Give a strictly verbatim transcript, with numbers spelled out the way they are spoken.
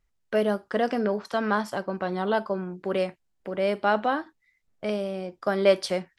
pero creo que me gusta más acompañarla con puré, puré de papa eh, con leche.